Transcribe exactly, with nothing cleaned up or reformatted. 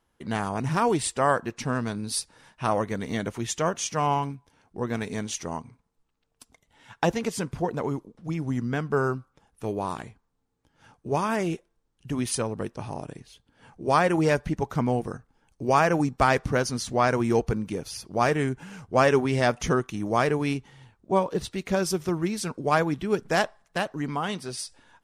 now. And how we start determines how we're going to end. If we start strong, we're going to end strong. I think it's important that we, we remember the why. Why do we celebrate the holidays? Why do we have people come over? Why do we buy presents? Why do we open gifts? Why do why do we have turkey? Why do we? Well, it's because of the reason why we do it. That that reminds us